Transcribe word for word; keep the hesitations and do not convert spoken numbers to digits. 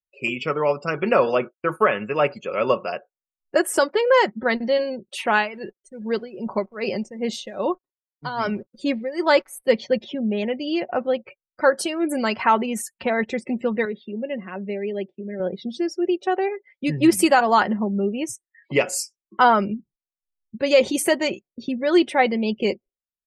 hate each other all the time. But no, like, they're friends. They like each other. I love that. That's something that Brendan tried to really incorporate into his show. Mm-hmm. Um, he really likes the like humanity of like cartoons and like how these characters can feel very human and have very like human relationships with each other. You mm-hmm. you see that a lot in home movies. Yes. Um, but yeah, he said that he really tried to make it